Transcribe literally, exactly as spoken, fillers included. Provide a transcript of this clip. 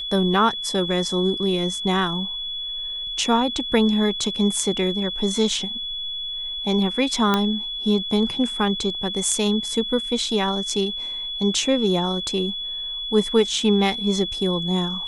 though not so resolutely as now, tried to bring her to consider their position, and every time he had been confronted by the same superficiality and triviality with which she met his appeal now.